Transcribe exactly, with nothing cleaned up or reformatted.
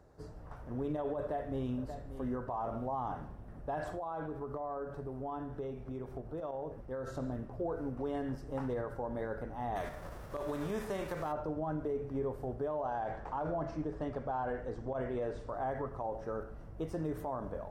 And we know what that means for your bottom line. That's why with regard to the One Big Beautiful Bill, there are some important wins in there for American ag. But when you think about the One Big Beautiful Bill Act, I want you to think about it as what it is for agriculture. It's a new farm bill.